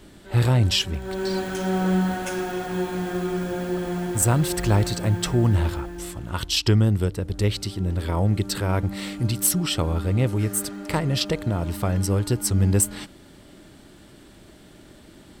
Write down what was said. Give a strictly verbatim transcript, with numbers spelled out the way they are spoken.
hereinschwingt. Sanft gleitet ein Ton herab. Von acht Stimmen wird er bedächtig in den Raum getragen, in die Zuschauerränge, wo jetzt keine Stecknadel fallen sollte, zumindest